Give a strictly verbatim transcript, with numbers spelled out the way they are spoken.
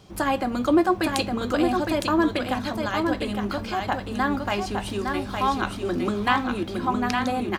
ใจแต่มึงก็ไม่ต้องไปจิกมือตัวเองเข้าใจป่ะมันเป็นการทำร้ายตัวเองมึงก็แค่แบบนั่งไปชิวๆในห้องอ่ะเหมือนมึงนั่งอยู่ที่ห้องนั่งเล่นน่ะ